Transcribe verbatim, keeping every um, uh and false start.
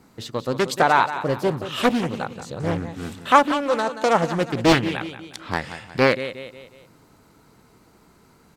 仕事できたらこれ全部ハビングなんですよね、うんうん、ハビングになったら初めてレイになる、はい、で